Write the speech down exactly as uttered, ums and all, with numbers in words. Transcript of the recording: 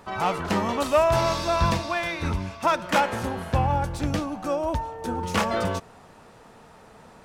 I've come a long, long way. I got so far to go. Don't try to